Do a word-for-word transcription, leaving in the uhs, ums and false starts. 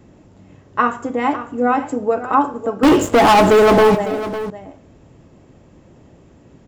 After that, you are to work out with the weights that are available there.